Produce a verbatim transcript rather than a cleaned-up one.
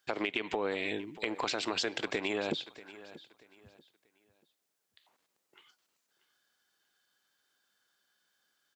Pasar mi tiempo en, en cosas más entretenidas.